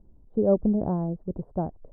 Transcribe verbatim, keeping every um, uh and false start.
She opened her eyes with a start.